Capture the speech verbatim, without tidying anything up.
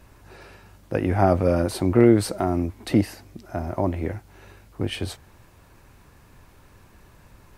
that you have uh, some grooves and teeth uh, on here, which is